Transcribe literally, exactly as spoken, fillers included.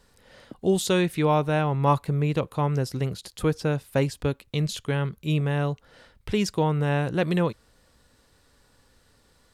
Also, if you are there on mark and me dot com, there's links to Twitter, Facebook, Instagram, email. Please go on there. Let me know what